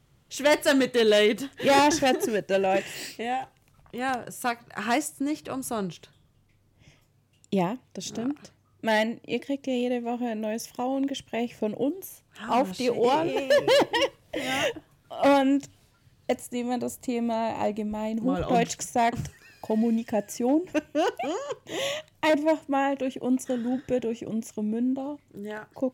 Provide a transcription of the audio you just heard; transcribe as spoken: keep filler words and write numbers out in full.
Schwätze mit den Leuten. Ja, schwätze mit den Leuten. Ja, ja, es sagt, heißt nicht umsonst. Ja, das stimmt. Ja. Ich meine, ihr kriegt ja jede Woche ein neues Frauengespräch von uns oh, auf die schön. Ohren. Ja. Und jetzt nehmen wir das Thema allgemein, hochdeutsch gesagt, Kommunikation. Einfach mal durch unsere Lupe, durch unsere Münder ja. gucken.